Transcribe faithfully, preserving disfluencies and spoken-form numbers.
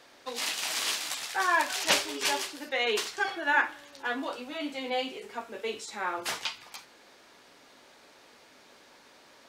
Bag, taking stuff to the beach, a couple of that. And what you really do need is a couple of beach towels.